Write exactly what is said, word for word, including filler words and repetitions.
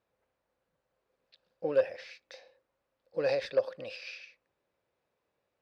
Ulehest, ulehest Loch Nish.